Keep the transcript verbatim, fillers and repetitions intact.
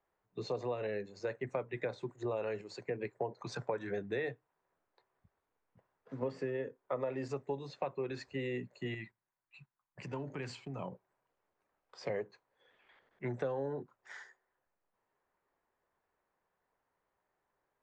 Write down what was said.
das suas laranjas é quem fabrica suco de laranja, você quer ver quanto que você pode vender, você analisa todos os fatores que, que, que dão o preço final, certo? Então,